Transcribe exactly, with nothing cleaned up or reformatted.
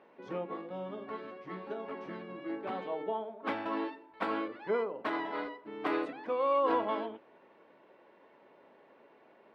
So my love, dream come true because I want a girl to go home.